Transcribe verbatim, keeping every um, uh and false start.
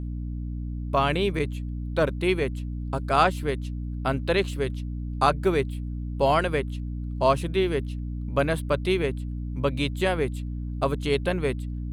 ਪਾਣੀ ਵਿੱਚ, ਧਰਤੀ ਵਿੱਚ, ਆਕਾਸ਼ ਵਿੱਚ, ਅੰਤਰਿਕਸ਼ ਵਿੱਚ, ਅੱਗ ਵਿੱਚ, ਪੌਣ ਵਿੱਚ, ਔਸ਼ਧੀ ਵਿੱਚ, ਬਨਸਪਤੀ ਵਿੱਚ, ਬਗੀਚਿਆਂ ਵਿੱਚ, ਅਵਚੇਤਨ ਵਿੱਚ